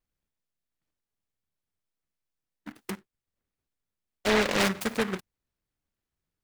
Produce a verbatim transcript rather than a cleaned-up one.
اه اه الفكرة